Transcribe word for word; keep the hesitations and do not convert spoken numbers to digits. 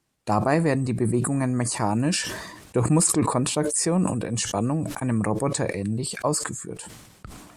Dabei werden die Bewegungen mechanisch, durch Muskelkontraktion und Entspannung einem Roboter ähnlich, ausgeführt.